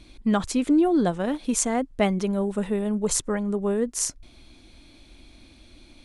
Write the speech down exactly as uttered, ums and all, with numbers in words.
"Not even your lover?" he said, bending over her and whispering the words.